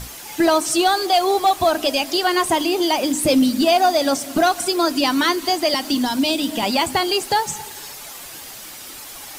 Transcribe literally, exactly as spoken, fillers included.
explosión de humo, porque de aquí van a salir la, el semillero de los próximos diamantes de Latinoamérica. ¿Ya están listos?